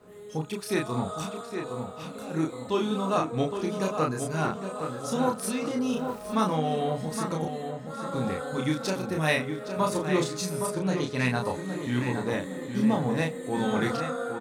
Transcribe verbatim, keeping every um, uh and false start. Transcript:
北極星との測るというのが目的だったんですが、そのついでに、まあ、あのせっかく組んでもう言っちゃった手前、まあ、測量地図作んなきゃいけないなということで、今もねこの歴史